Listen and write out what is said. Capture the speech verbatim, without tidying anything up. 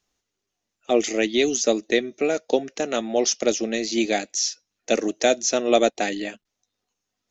Els relleus del temple compten amb molts presoners lligats, derrotats en la batalla.